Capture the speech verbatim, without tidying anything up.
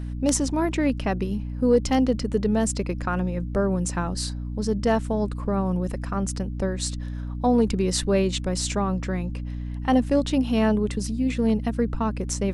Missus Marjorie Kebby, who attended to the domestic economy of Berwin's house, was a deaf old crone with a constant thirst, only to be assuaged by strong drink, and a filching hand which was usually in every pocket save